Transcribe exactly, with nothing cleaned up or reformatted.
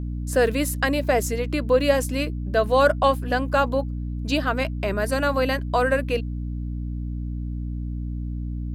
service आनी facility बरी आसली the war of Lanka book जी हांवें एमॅझॉना वयल्यान ऑर्डर केल्ली